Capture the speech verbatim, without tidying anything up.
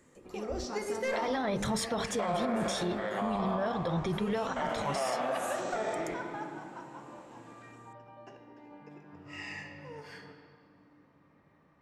Alain est transporté à Vimoutiers, où il meurt dans des douleurs atroces.